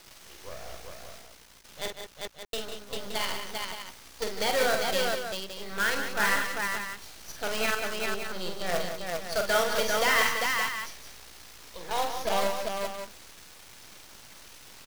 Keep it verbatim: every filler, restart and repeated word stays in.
and, and, and, and thinking that, that the letter of date in Minecraft is coming out on June twenty-third. So don't miss that. And also,